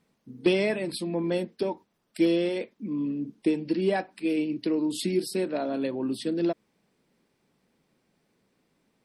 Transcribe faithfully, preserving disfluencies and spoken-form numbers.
ver en su momento que mmm, tendría que introducirse, dada la evolución de la